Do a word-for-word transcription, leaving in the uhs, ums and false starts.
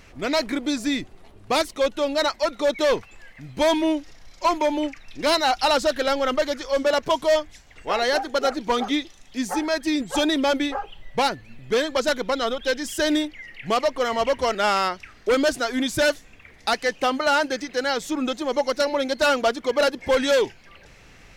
Nana Gribizi, Baskoto, Ngana Otkoto, Bomu, Ombomu, Ngana Alasaka Lango, Nambagati, Ombela Poko, Wala Yati Patati Bongi, Izimeti, Zoni Mambi, Ban, Benik Basaka Banano, Tedi Seni, Maboko na Maboko na O M S na UNICEF, Ake Tambla Hande Titena, Surundoti, Maboko Tamolingeta, Bati Kobela di Polio.